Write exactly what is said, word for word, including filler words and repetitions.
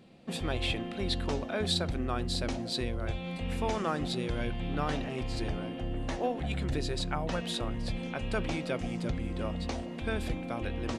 Information, please call oh seven nine seven zero, four nine zero, nine eight zero, or you can visit our website at w w w dot perfect valet limited